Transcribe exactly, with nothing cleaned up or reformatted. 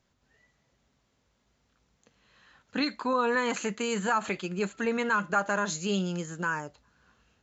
прикольно если ты из африки где в племенах дата рождения не знают